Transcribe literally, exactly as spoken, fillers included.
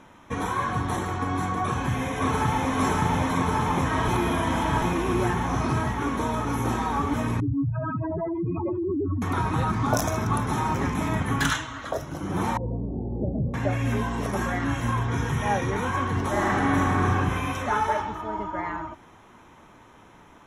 No, you're reaching for the ground. Stop right before the ground.